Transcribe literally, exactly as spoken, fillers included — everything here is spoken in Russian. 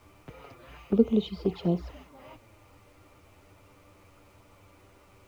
выключи сейчас